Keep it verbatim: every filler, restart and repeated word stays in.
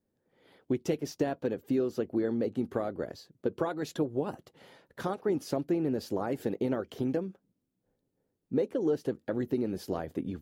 We take a step and it feels like we are making progress. But progress to what? Conquering something in this life and in our kingdom? Make a list of everything in this life that you've